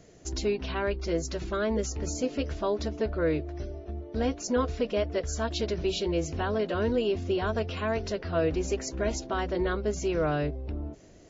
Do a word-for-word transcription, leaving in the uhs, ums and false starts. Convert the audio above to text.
Two characters define the specific fault of the group. Let's not forget that such a division is valid only if the other character code is expressed by the number zero.